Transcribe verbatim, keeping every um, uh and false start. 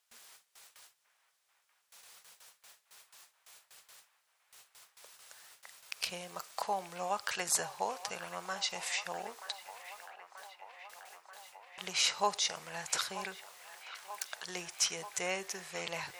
כמקום לא רק לזהות, אלא ממש האפשרות לשהות שם, להתחיל להתיידד ולהכיר